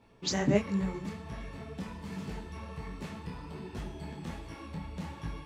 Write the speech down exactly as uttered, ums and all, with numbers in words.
avec nous.